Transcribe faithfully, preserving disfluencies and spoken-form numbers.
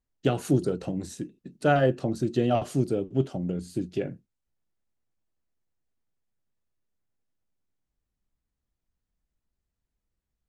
要负责同时在同时间要负责不同的事件。